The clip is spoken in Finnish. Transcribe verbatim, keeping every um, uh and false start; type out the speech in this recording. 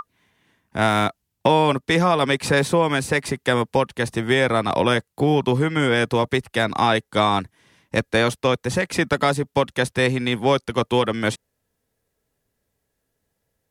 Ää, on pihalla, miksei Suomen seksikkäämmän podcastin vieraana ole kuultu hymyeetua pitkään aikaan. Että jos toitte seksin takaisin podcasteihin, niin voitteko tuoda myös